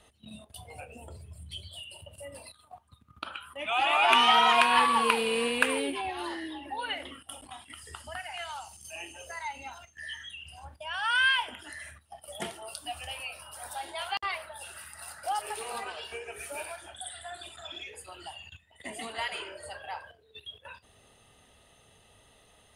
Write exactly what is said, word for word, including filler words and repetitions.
और ये सोलह नहीं सत्रह